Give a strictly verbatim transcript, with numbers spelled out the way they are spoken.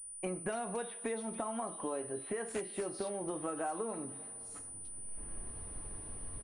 Então eu vou te perguntar uma coisa. Você assistiu o Túmulo dos Vagalumes?